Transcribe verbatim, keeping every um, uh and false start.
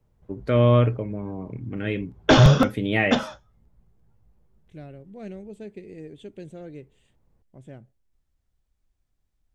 productor, como, bueno, hay infinidades. Claro. Bueno, vos sabés que eh, yo pensaba que, o sea,